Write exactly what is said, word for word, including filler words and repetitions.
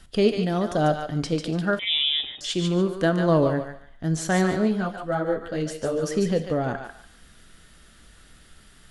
Kate knelt up, and taking her hands, she moved them lower, and silently helped Robert place those he had brought.